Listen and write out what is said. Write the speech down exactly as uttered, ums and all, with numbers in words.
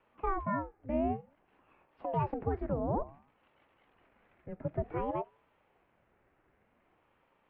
펴서 네 준비하신 포즈로 포토 타임을